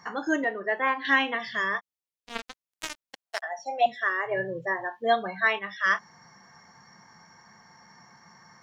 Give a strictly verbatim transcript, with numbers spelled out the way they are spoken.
เมื่อคืนเดี๋ยวหนูจะแจ้งให้นะคะใช่ไหมคะเดี๋ยวหนูจะรับเรื่องไว้ให้นะคะ